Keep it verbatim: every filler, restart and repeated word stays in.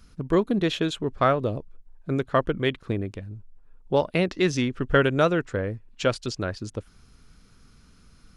The broken dishes were piled up, and the carpet made clean again, while Aunt Izzie prepared another tray just as nice as the first.